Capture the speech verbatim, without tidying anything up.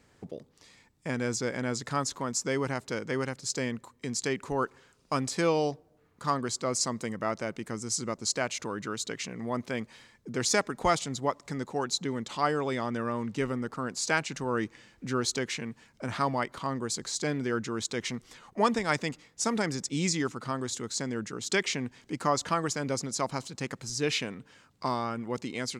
And as a, and as a consequence, they would have to they would have to stay in in state court until Congress does something about that, because this is about the statutory jurisdiction. And one thing, they're separate questions. What can the courts do entirely on their own given the current statutory jurisdiction, and how might Congress extend their jurisdiction? One thing, I think sometimes it's easier for Congress to extend their jurisdiction because Congress then doesn't itself have to take a position on what the answer